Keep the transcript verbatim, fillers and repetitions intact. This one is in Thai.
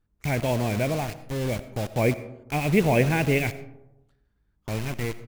ถ่ายต่อหน่อยได้ปะล่ะเออแบบขอขออีกเอาพี่ขออีกห้าเทคอะขออีกห้าเทค